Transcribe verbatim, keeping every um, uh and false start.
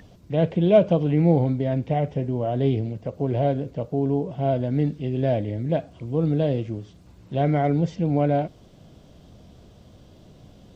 لكن لا تظلموهم بأن تعتدوا عليهم وتقول هذا تقولوا هذا من إذلالهم، لا، الظلم لا يجوز لا مع المسلم ولا